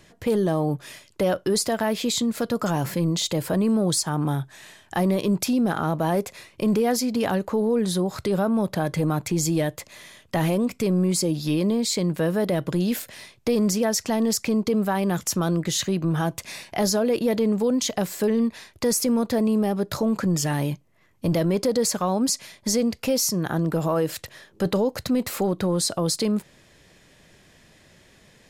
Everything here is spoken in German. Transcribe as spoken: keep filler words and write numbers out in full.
Pillow der österreichischen Fotografin Stefanie Mooshammer. Eine intime Arbeit, in der sie die Alkoholsucht ihrer Mutter thematisiert. Da hängt im Musée Jenisch in Wöwe der Brief, den sie als kleines Kind dem Weihnachtsmann geschrieben hat. Er solle ihr den Wunsch erfüllen, dass die Mutter nie mehr betrunken sei. In der Mitte des Raums sind Kissen angehäuft, bedruckt mit Fotos aus dem